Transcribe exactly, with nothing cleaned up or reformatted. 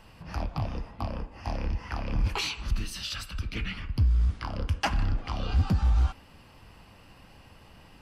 This is just the beginning.